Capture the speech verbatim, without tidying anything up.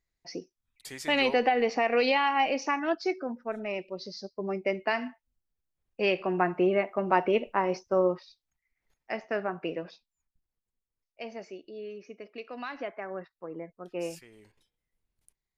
así. Sí, sí, Bueno, y yo, total, desarrolla esa noche conforme, pues eso, como intentan eh, combatir, combatir a estos, a estos vampiros. Es así. Y si te explico más, ya te hago spoiler, porque sí.